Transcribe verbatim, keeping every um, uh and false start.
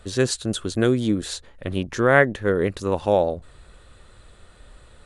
Resistance was no use, and he dragged her into the hall.